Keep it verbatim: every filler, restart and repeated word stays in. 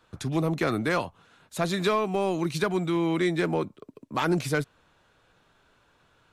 두 분 함께 하는데요. 사실 저 뭐 우리 기자분들이 이제 뭐 많은 기사를